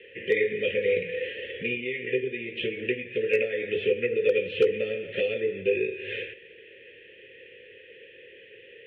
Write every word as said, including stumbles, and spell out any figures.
மகனே, நீயே விடுகதையை சொல், விடுவித்து விடடா என்று சொன்னபொழுது அவன் சொன்னான், கால் உண்டு.